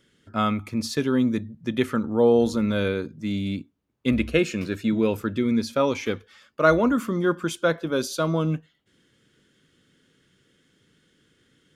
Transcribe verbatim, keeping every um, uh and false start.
um, considering the the different roles and the the indications, if you will, for doing this fellowship. But I wonder, from your perspective as someone